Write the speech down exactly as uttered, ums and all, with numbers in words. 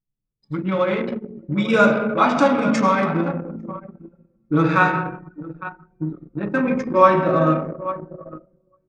With your aid, we uh, last time we tried the the hack. Last time we tried the uh,